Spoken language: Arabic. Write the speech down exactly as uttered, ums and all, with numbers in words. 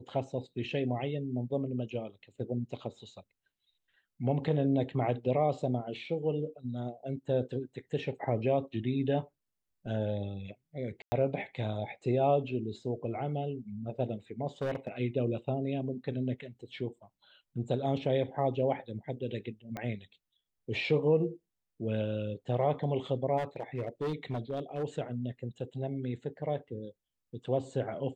تتخصص في شيء معين من ضمن مجالك في ضمن تخصصك. ممكن انك مع الدراسة مع الشغل ان انت تكتشف حاجات جديدة آه، كربح كاحتياج لسوق العمل، مثلا في مصر في اي دولة ثانية ممكن انك انت تشوفها. انت الان شايف حاجة واحدة محددة قدام عينك، الشغل وتراكم الخبرات راح يعطيك مجال اوسع انك انت تنمي فكرك، توسع